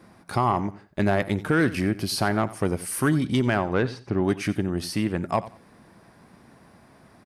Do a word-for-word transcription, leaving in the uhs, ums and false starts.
com, and I encourage you to sign up for the free email list through which you can receive an up